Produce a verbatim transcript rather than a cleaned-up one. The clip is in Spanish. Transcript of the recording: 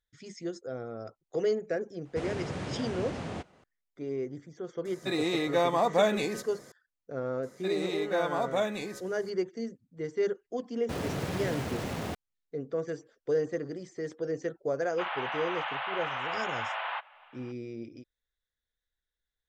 edificios, ah, comentan imperiales chinos que edificios soviéticos. Porque los edificios soviéticos ah, tienen una, una directriz de ser útiles estudiantes. Entonces pueden ser grises, pueden ser cuadrados, pero tienen estructuras raras. Y, y